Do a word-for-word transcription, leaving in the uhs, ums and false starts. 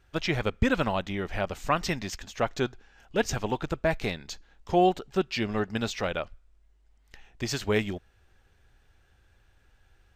Now that you have a bit of an idea of how the front end is constructed, let's have a look at the back end, called the Joomla Administrator. This is where you'll